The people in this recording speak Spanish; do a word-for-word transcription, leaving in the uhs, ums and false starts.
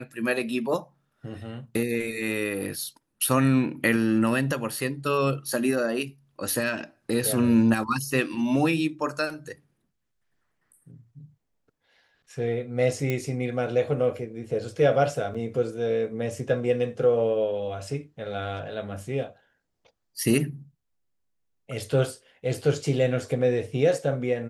el primer equipo. Uh-huh. eh, son el noventa por ciento salido de ahí. O sea, es Ya ves. una base muy importante. Sí, Messi sin ir más lejos, ¿no? Que dices, hostia, Barça, a mí pues de Messi también entró así, en la, en la Masía. Sí, Estos, estos chilenos que me decías también